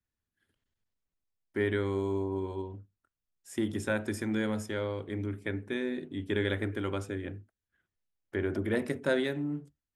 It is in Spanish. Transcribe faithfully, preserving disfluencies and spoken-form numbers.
Pero sí, quizás estoy siendo demasiado indulgente y quiero que la gente lo pase bien. Pero ¿tú crees que está bien?